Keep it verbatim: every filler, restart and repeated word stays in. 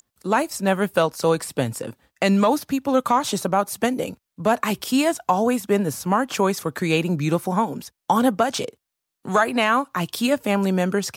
Life's never felt so expensive, and most people are cautious about spending. But IKEA's always been the smart choice for creating beautiful homes on a budget. Right now, IKEA family members